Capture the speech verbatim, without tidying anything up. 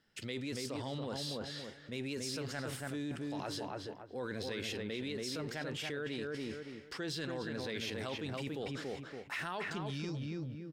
Maybe it's Maybe the it's homeless. The homeless. Maybe it's Maybe some it's kind some of food, food closet, closet organization. organization. Maybe it's Maybe some, it's kind, some of charity, kind of charity prison, prison organization, organization helping, helping people. people. How can How you, you